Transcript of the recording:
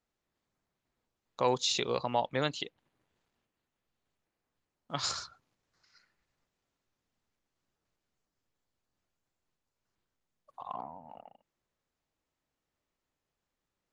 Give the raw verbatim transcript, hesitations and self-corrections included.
狗、企鹅和猫，没问题。啊，哦，